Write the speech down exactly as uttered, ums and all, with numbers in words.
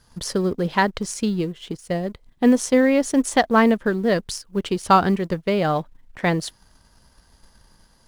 "Absolutely had to see you," she said, and the serious and set line of her lips, which he saw under the veil, transformed.